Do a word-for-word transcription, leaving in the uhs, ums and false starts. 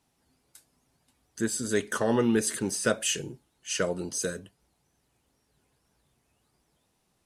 "This is a common misconception," Sheldon said.